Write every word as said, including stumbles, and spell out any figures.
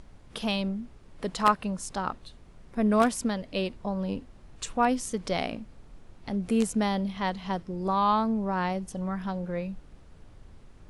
came, the talking stopped, for Norsemen ate only twice a day, and these men had had long rides and were hungry.